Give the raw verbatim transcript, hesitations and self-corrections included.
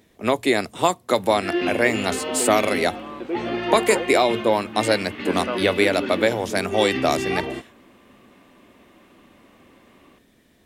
Nokian Hakkavan rengassarja. Pakettiauto on asennettuna ja vieläpä Veho sen hoitaa sinne